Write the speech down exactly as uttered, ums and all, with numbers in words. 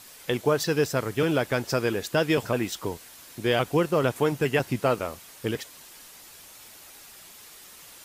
el cual se desarrolló en la cancha del Estadio Jalisco. De acuerdo a la fuente ya citada, el ex